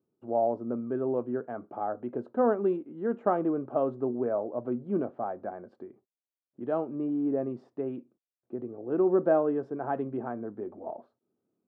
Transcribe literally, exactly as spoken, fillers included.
walls in the middle of your empire because currently you're trying to impose the will of a unified dynasty. You don't need any state getting a little rebellious and hiding behind their big walls.